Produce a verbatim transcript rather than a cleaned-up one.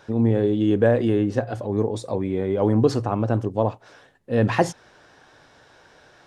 يقوم ي- يبا- يسقف او يرقص او ي- او ينبسط عامه في الفرح. آه، بحس